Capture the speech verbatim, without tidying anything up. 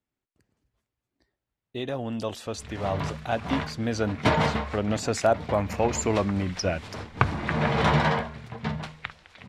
Era un dels festivals àtics més antics, però no se sap quan fou solemnitzat.